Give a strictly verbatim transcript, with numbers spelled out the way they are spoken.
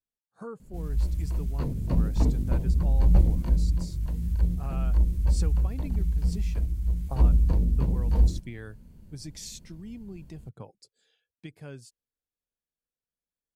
Her forest is the one forest, and that is all forests. Uh, so finding your position on the world of Sphere was extremely difficult, because